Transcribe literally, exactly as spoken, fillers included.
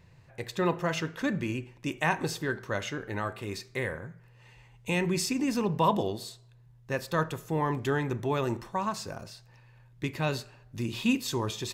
External pressure could be the atmospheric pressure, in our case air, and we see these little bubbles that start to form during the boiling process because the heat source just